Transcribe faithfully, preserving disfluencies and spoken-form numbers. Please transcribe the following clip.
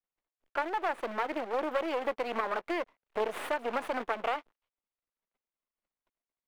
கண்ணதாசன் மாதிரி ஒரு வரி எழுத தெரியுமா உனக்கு? பெருசா விமர்சனம் பண்ற.